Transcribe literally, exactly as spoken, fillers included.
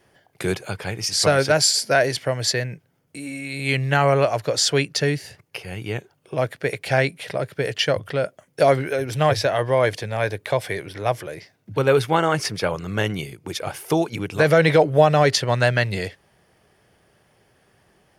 Good. Okay, this is so promising. that's that is promising. You know, a lot. I've got a sweet tooth. Okay, yeah. Like a bit of cake, like a bit of chocolate. I, it was nice that I arrived and I had a coffee. It was lovely. Well, there was one item, Joe, on the menu which I thought you would like. They've only got one item on their menu.